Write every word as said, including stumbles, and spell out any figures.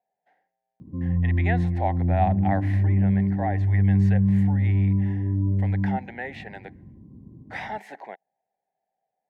And he begins to talk about our freedom in Christ. We have been set free from the condemnation and the consequence